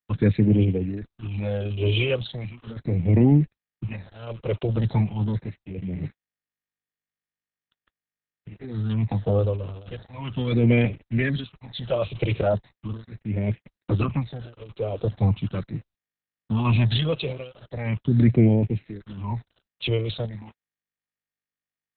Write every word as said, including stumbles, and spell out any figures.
Vlastne si budeš vedieť, že, že žijem v svojom životnom hru, kde hrám pre publikum od osemdesiatych. Neviem to povedomé, ale keď som povedomé, viem, že som čítal asi trikrát v rôznych knihách a zrovna som sa to v tom čítati. Ale že v živote hrám pre publikum od osemdesiatych. Čiže by sa mi